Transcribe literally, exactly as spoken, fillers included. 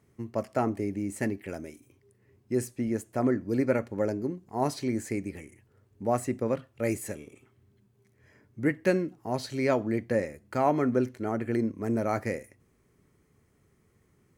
பத்தாம் தேதி சனிக்கிழமை. எஸ்பிஎஸ் தமிழ் ஒலிபரப்பு வழங்கும் ஆஸ்திரேலிய செய்திகள். வாசிப்பவர் ரைசல். பிரிட்டன், ஆஸ்திரேலியா உள்ளிட்ட காமன்வெல்த் நாடுகளின் மன்னராக